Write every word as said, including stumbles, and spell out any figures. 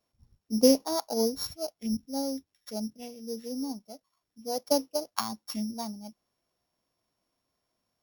They are also employed temporarily removed vertical arching laminate